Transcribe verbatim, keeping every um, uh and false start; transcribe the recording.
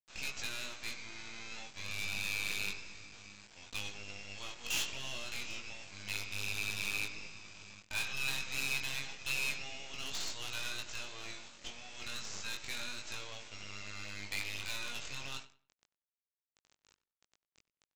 كتاب مبين هدى وبشرى للمؤمنين الذين يقيمون الصلاة ويؤتون الزكاة وهم بالآخرة